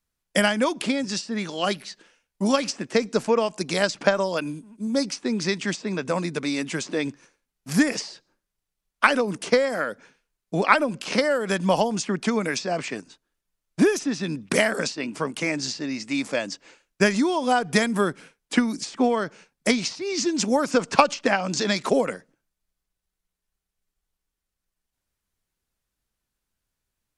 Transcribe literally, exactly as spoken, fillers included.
And I know Kansas City likes likes to take the foot off the gas pedal and makes things interesting that don't need to be interesting. This, I don't care. I don't care that Mahomes threw two interceptions. This is embarrassing from Kansas City's defense, that you allowed Denver to score a season's worth of touchdowns in a quarter.